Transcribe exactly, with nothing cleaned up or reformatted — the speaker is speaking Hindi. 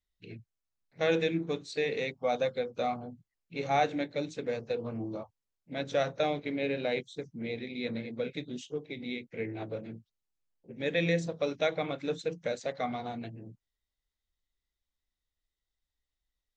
हर दिन खुद से एक वादा करता हूँ कि आज मैं कल से बेहतर बनूंगा। मैं चाहता हूँ कि मेरी लाइफ सिर्फ मेरे लिए नहीं बल्कि दूसरों के लिए एक प्रेरणा बने। मेरे लिए सफलता का मतलब सिर्फ पैसा कमाना नहीं।